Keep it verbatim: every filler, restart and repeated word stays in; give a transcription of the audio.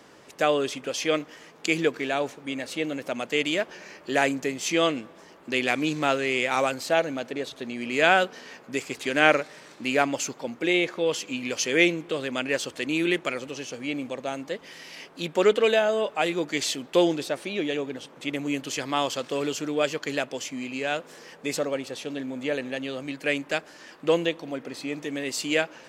estado de situación, qué es lo que la A U F viene haciendo en esta materia, la intención de la misma de avanzar en materia de sostenibilidad, de gestionar, digamos, sus complejos y los eventos de manera sostenible. Para nosotros eso es bien importante. Y por otro lado, algo que es todo un desafío y algo que nos tiene muy entusiasmados a todos los uruguayos, que es la posibilidad de esa organización del Mundial en el año dos mil treinta, donde, como el presidente me decía,